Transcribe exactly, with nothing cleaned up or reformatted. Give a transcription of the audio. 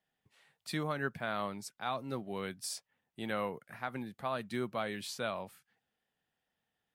two hundred pounds out in the woods, you know, having to probably do it by yourself.